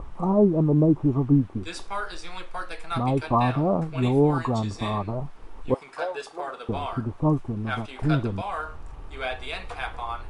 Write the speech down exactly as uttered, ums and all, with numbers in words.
I am a native of Egypt. This part is the only part that cannot My be cut father, down. Your grandfather, in, you can cut this part of the bar. To the Sultan After you cut kingdom. the bar, you add the end cap on